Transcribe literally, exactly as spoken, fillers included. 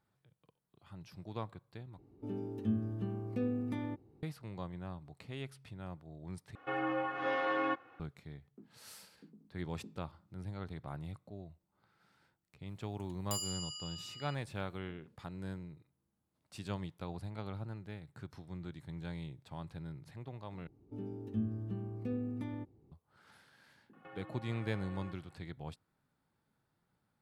한 중고등학교 때 막 스페이스 공감이나 뭐 케이엑스피나 뭐 온스테이지 이렇게 되게 멋있다는 생각을 되게 많이 했고, 개인적으로 음악은 어떤 시간의 제약을 받는 지점이 있다고 생각을 하는데 그 부분들이 굉장히 저한테는 생동감을, 레코딩된 음원들도 되게 멋있